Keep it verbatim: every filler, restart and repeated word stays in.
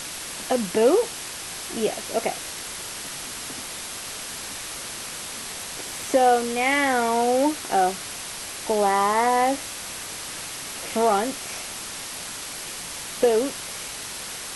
A boat? Yes, okay. So now, oh, glass, front, boat,